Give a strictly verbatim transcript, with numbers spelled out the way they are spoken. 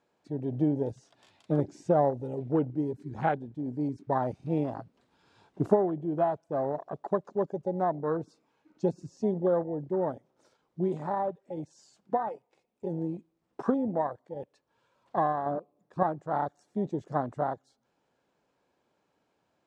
to do this in Excel than it would be if you had to do these by hand. Before we do that, though, a quick look at the numbers just to see where we're doing. We had a spike in the pre-market uh, contracts, futures contracts,